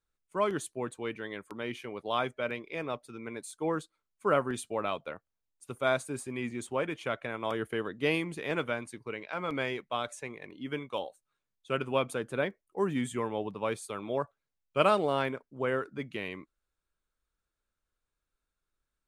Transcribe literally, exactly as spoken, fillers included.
for all your sports wagering information with live betting and up-to-the-minute scores for every sport out there. It's the fastest and easiest way to check in on all your favorite games and events, including M M A, boxing, and even golf. So head to the website today or use your mobile device to learn more. Bet online, where the game